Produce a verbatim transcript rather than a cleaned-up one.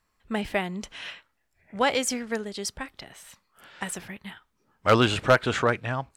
My friend, what is your religious practice as of right now? My religious practice right now?